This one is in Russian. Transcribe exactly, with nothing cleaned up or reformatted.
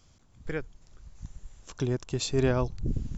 В клетке сериал